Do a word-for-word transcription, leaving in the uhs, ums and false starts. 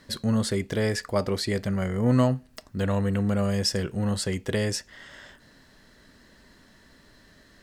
uno seis tres, cuatro siete nueve uno. De nuevo mi número es el uno seis tres,